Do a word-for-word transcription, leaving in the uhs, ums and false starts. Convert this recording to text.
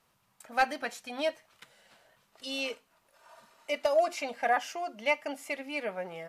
воды почти нет. И это очень хорошо для консервирования.